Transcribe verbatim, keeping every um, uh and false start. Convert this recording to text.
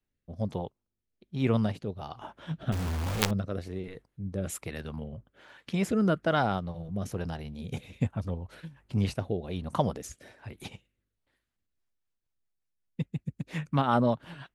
本当、いろんな人が、あの、いろんな形で出すけれども、気にするんだったら、あの、まあ、それなりにあの、気にした方がいいのかもです。はい。まあ、あの、